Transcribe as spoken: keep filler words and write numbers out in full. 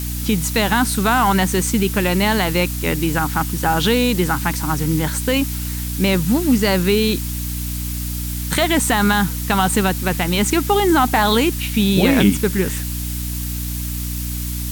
qui est différent. Souvent, on associe des colonels avec des enfants plus âgés, des enfants qui sont dans l'université. Mais vous, vous avez très récemment commencé votre, votre famille. Est-ce que vous pourriez nous en parler, puis oui. euh, un petit peu plus?